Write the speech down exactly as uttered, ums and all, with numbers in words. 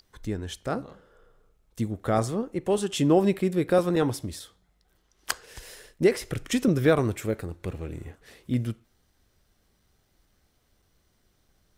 по тия неща, да. Ти го казва и после чиновника идва и казва няма смисъл. Нека си предпочитам да вярвам на човека на първа линия. И до